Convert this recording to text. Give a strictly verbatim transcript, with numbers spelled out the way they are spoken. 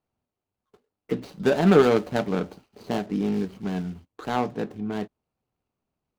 "It's the Emerald Tablet," said the Englishman, proud that he might